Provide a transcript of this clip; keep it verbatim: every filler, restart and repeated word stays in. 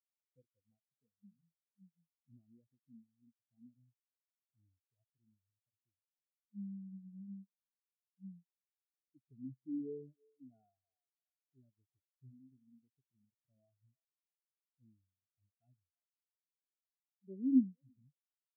performático, ¿no? Uh-huh. No había hecho nada en tu cámara, ni teatro, ni nada parecido. Uh-huh. Uh-huh. ¿Y cómo ha sido la, la recepción, digamos, de este primer trabajo en pantalla? De uno. Uh-huh.